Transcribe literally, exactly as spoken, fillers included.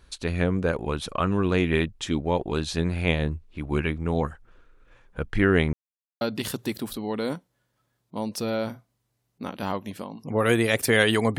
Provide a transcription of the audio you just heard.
to him that was unrelated to what was in hand, he would ignore, appearing... Uh, dichtgetikt hoeft te worden, want uh, nou, daar hou ik niet van. Dan worden we direct weer jonge